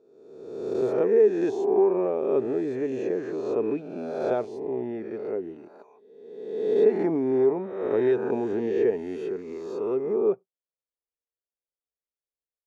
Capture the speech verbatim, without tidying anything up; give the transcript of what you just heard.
Составляли спора одно из величайших событий царствования Петра Великого. Этим миром, по меткому замечанию Сергея Соловьева,